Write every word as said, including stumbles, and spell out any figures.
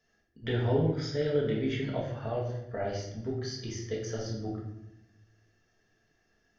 The wholesale division of half-priced books is Texas Book.